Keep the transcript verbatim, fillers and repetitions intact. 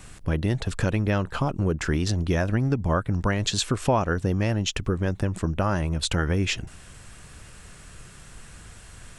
By dint of cutting down cottonwood trees and gathering the bark and branches for fodder, they managed to prevent them from dying of starvation.